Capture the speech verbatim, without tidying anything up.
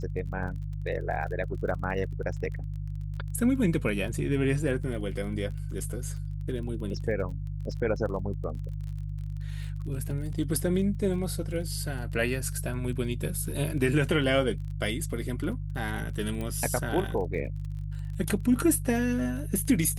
este tema de la, de la cultura maya, cultura azteca. Está muy bonito por allá, sí, deberías darte una vuelta un día de estos. Sería muy bonito. Espero, espero hacerlo muy pronto. Justamente, y pues también tenemos otras uh, playas que están muy bonitas. Uh, del otro lado del país, por ejemplo, uh, tenemos... Acapulco, uh, ¿qué? Acapulco está... es turístico.